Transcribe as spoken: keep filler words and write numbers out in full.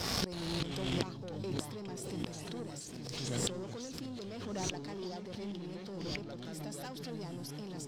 rendimiento bajo extremas temperaturas, solo con el fin de mejorar la calidad de rendimiento de los deportistas australianos en las